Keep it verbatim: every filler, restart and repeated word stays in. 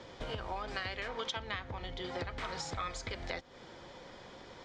All-nighter, which I'm not going to do that. I'm going to um, skip that.